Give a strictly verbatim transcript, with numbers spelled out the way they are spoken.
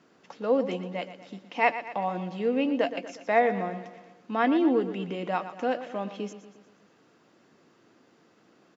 clothing that he kept on during the experiment, money would be deducted from his